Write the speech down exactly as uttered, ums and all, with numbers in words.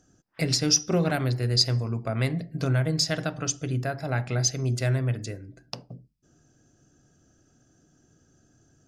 Els seus programes de desenvolupament donaren certa prosperitat a la classe mitjana emergent.